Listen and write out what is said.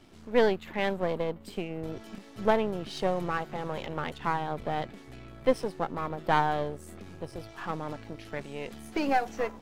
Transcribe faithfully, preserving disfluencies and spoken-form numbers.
really translated to letting me show my family and my child that this is what Mama does, this is how Mama contributes. Being able to